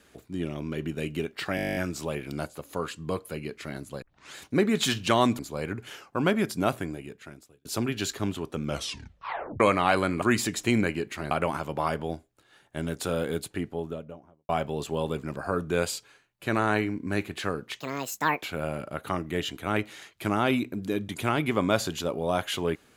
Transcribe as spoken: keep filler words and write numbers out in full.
you know, maybe they get it translated and that's the first book they get translated. Maybe it's just John translated, or maybe it's nothing they get translated. Somebody just comes with the message. On Island three sixteen they get translated. I don't have a Bible, and it's uh, it's people that don't have a Bible as well. They've never heard this. Can I make a church? Can I start uh, a congregation? Can I can I can I give a message that will actually